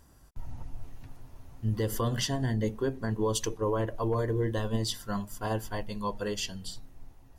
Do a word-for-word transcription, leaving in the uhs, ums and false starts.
Their function and equipment was to provide avoidable damage from firefighting operations.